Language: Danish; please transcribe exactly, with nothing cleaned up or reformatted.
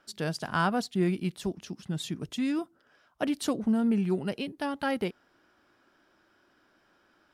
største arbejdsstyrke i to tusind og syvogtyve, og de to hundrede millioner indere, der i dag